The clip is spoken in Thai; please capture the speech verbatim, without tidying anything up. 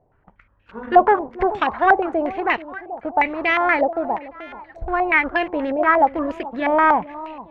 แล้วก็กูขอโทษจริงๆที่แบบกูไปไม่ได้แล้วกูแบบช่วยงานเพื่อนปีนี้ไม่ได้แล้วกูรู้สึกแย่